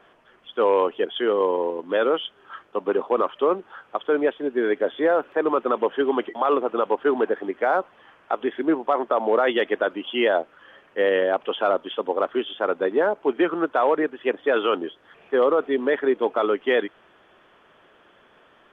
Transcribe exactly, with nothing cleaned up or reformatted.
στο χερσαίο μέρος των περιοχών αυτών. Αυτό είναι μια σύνθετη διαδικασία. Θέλουμε να την αποφύγουμε και μάλλον θα την αποφύγουμε τεχνικά. Από τη στιγμή που υπάρχουν τα μουράγια και τα αντυχεία ε, από το, τις τοπογραφίες του σαράντα εννιά που δείχνουν τα όρια της χερσαίας ζώνης. Θεωρώ ότι μέχρι το καλοκαίρι